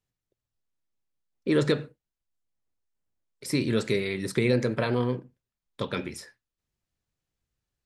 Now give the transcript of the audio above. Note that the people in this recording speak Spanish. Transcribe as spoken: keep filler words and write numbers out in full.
Y los que, sí, y los que, los que llegan temprano tocan pizza.